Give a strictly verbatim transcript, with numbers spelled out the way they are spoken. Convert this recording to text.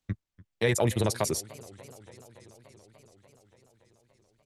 Ja, jetzt auch nicht besonders krass ist.